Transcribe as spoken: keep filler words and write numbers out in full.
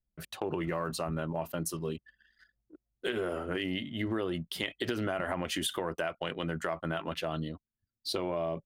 total yards on them offensively. Uh, you really can't. It doesn't matter how much you score at that point when they're dropping that much on you. So uh,